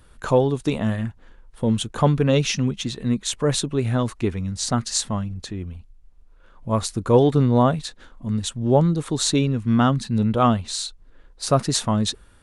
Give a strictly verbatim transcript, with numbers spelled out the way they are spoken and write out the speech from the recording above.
cold of the air, forms a combination which is inexpressibly health-giving and satisfying to me, whilst the golden light on this wonderful scene of mountain and ice satisfies